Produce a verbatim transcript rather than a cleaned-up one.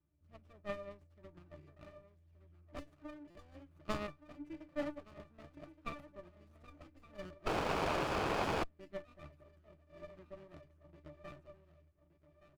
pencil those to remember you. This poem is uh, into the present as much as possible. You still need to bigger phrases. Bigger phrases.